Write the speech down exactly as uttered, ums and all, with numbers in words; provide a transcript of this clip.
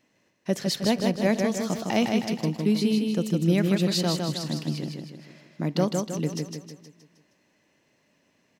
Het gesprek met Bertolt gaf eigenlijk de conclusie dat hij meer voor zichzelf moest gaan kiezen. Maar dat lukte.